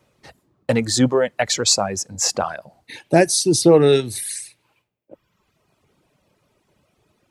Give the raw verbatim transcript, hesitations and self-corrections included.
An exuberant exercise in style. That's the sort of